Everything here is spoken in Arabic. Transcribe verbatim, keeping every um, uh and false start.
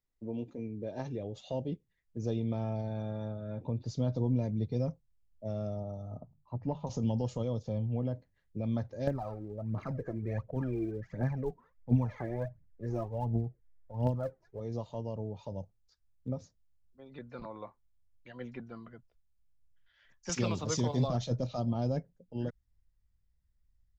ممكن باهلي او اصحابي، زي ما كنت سمعت جمله قبل كده آه، هتلخص الموضوع شويه وتفهمه لك. لما اتقال او لما حد كان بيقول في اهله: هم الحياه، اذا غابوا غابت، واذا حضروا حضرت. بس. جميل جدا والله. جميل جدا بجد. تسلم يا يلا صديقي اسيبك انت والله. عشان تلحق ميعادك. الله